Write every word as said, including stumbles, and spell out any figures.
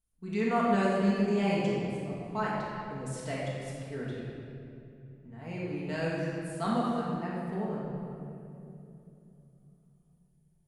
We do not know that even the angels are quite in a state of security. Nay, we know that some of them have fallen.